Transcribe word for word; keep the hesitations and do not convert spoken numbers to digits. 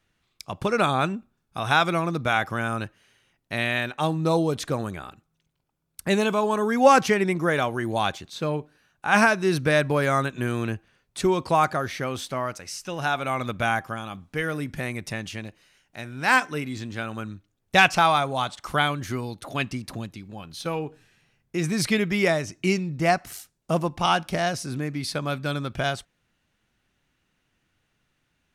I'll put it on. I'll have it on in the background, and I'll know what's going on. And then if I want to rewatch anything great, I'll rewatch it. So I had this bad boy on at noon. Two o'clock, our show starts. I still have it on in the background. I'm barely paying attention. And that, ladies and gentlemen, that's how I watched Crown Jewel twenty twenty-one. So is this going to be as in-depth of a podcast as maybe some I've done in the past?